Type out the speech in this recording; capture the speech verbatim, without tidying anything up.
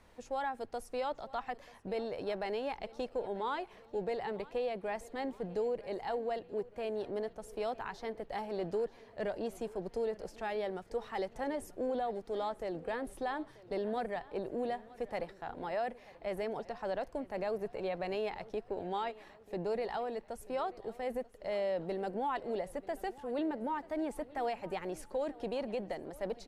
مشوارها في التصفيات أطاحت باليابانية أكيكو أوماي وبالأمريكية جراسمان في الدور الأول والثاني من التصفيات عشان تتأهل للدور الرئيسي في بطولة أستراليا المفتوحة للتنس، أولى بطولات الجراند سلام للمرة الأولى في تاريخها. ميار زي ما قلت لحضراتكم تجاوزت اليابانية أكيكو أوماي في الدور الأول للتصفيات وفازت بالمجموعة الأولى ستة صفر والمجموعة الثانية ستة واحد، يعني سكور كبير جدا، ما سابتش